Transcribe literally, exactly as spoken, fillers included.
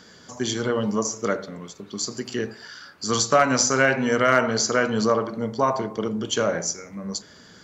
тисяч гривень у двадцять третьому році. Тобто все-таки зростання середньої, реальної середньої заробітної плати передбачається на наступний.